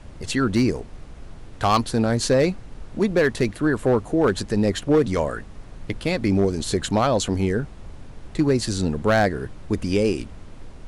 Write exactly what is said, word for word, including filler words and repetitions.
It's your deal. Thompson, I say, we'd better take three or four quarts at the next wood yard. It can't be more than six miles from here. Two Aces and a bragger, with the aid.